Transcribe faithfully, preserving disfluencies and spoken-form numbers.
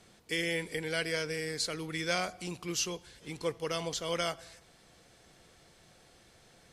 En, en el área de salubridad incluso incorporamos ahora